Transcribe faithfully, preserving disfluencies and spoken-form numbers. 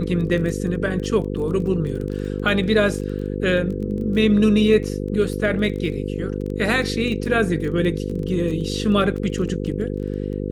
kim demesini ben çok doğru bulmuyorum. Hani biraz e, memnuniyet göstermek gerekiyor. E, her şeye itiraz ediyor. Böyle şımarık bir çocuk gibi.